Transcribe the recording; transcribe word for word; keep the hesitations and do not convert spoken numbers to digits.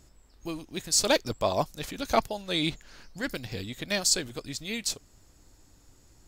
well, we can select the bar. If you look up on the ribbon here, you can now see we've got these new